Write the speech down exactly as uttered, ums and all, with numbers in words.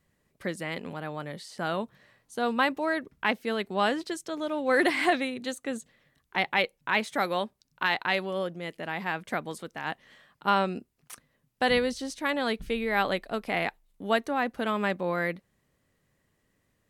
present and what I want to show. So my board, I feel like, was just a little word heavy just because I, I, I struggle. I, I will admit that I have troubles with that. Um, but it was just trying to like figure out like, okay, what do I put on my board